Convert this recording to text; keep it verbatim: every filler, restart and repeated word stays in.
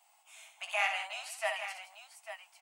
began a new study to new study to